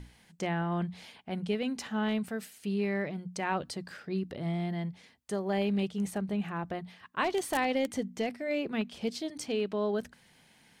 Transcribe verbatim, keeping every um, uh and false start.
down and giving time for fear and doubt to creep in and delay making something happen, I decided to decorate my kitchen table with